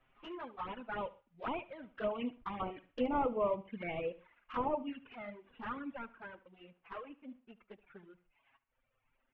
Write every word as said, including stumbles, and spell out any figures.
seeing a lot about what is going on in our world today, how we can challenge our current beliefs, how we can seek the truth,